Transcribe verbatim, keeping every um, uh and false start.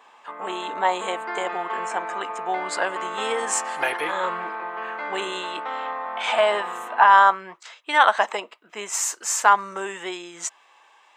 We may have dabbled in some collectibles over the years. Maybe. Um, we have, um, you know, like I think there's some movies